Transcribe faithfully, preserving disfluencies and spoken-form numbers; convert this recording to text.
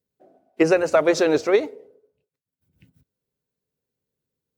Is an established industry?